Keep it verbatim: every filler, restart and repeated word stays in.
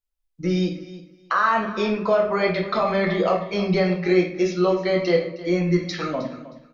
The unincorporated community of Indian Creek is located in the town.